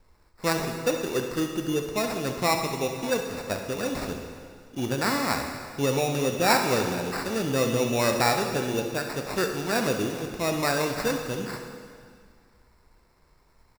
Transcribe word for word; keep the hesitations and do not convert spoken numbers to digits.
Frankly speaking, it would prove to be a pleasant and profitable field for speculation. Even I, who am only a dabbler in medicine and know no more about it than the effect of certain remedies upon my own symptoms,